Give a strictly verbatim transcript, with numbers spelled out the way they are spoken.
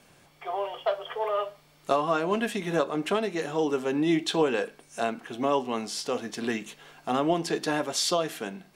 Go on, what's going on? Oh hi, I wonder if you could help. I'm trying to get hold of a new toilet um, because my old one's starting to leak, and I want it to have a siphon.